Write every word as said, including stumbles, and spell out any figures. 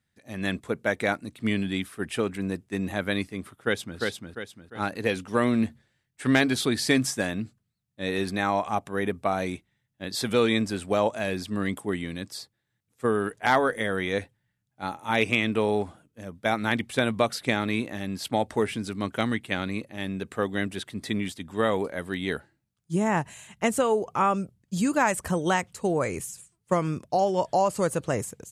and then put back out in the community for children that didn't have anything for Christmas. Christmas. Christmas. Uh, it has grown tremendously since then. It is now operated by uh, civilians as well as Marine Corps units. For our area, uh, I handle about ninety percent of Bucks County and small portions of Montgomery County, and the program just continues to grow every year. Yeah. And so um, you guys collect toys from all all sorts of places.